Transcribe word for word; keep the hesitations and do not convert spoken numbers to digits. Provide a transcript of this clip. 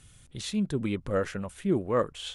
He seemed to be a person of few words,